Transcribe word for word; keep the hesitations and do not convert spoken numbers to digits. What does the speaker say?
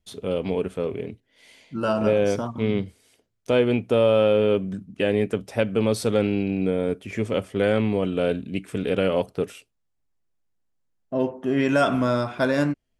آه، مقرف أوي يعني. لا لا آه، صح. مم. طيب انت، يعني انت بتحب مثلا آه، تشوف افلام ولا ليك في القراية اكتر؟ اوكي، لا ما حاليا